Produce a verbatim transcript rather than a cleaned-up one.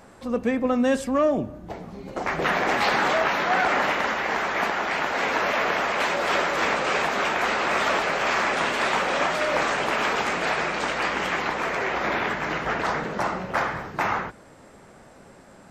to the people in this room.